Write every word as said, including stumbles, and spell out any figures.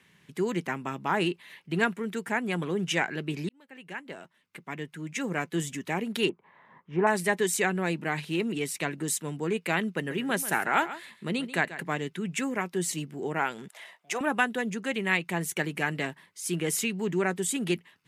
Itu ditambah baik dengan peruntukan yang melonjak lebih lima kali ganda kepada tujuh ratus juta ringgit. Jelas Datuk Seri Anwar Ibrahim, ia sekaligus membolehkan penerima SARA meningkat kepada tujuh ratus ribu orang. Jumlah bantuan juga dinaikkan sekali ganda sehingga seribu dua ratus ringgit